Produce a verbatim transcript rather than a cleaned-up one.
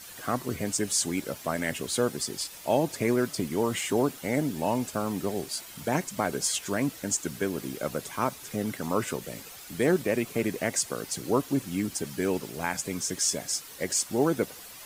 comprehensive suite of financial services, all tailored to your short and long-term goals. Backed by the strength and stability of a top ten commercial bank, their dedicated experts work with you to build lasting success. Explore the